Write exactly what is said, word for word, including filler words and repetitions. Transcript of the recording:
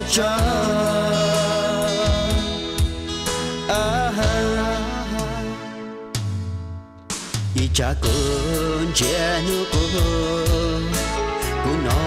Cha con che nu ko